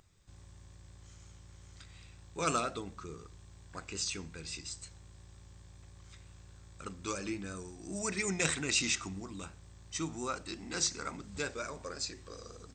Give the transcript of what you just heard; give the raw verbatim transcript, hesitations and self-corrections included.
Voilà, donc euh, ma question persiste. ردوا علينا ووريونا خنا شيشكم والله. شوفوا هاد الناس اللي راهم تدافعوا برانسيب